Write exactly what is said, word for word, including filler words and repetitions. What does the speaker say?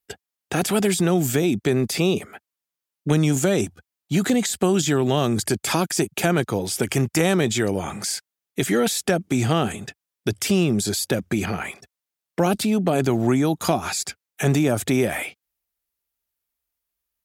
That's why there's no vape in Team. When you vape, you can expose your lungs to toxic chemicals that can damage your lungs. If you're a step behind, the Team's a step behind. Brought to you by The Real Cost and the F D A.